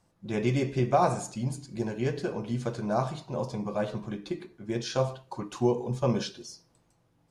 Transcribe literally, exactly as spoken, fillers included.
Der D D P-Basisdienst generierte und lieferte Nachrichten aus den Bereichen Politik, Wirtschaft, Kultur und Vermischtes.